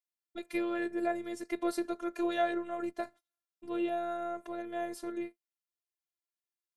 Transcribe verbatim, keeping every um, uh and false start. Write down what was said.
Me quedo desde el anime ese que por cierto creo que voy a ver uno ahorita. Voy a ponerme a eso.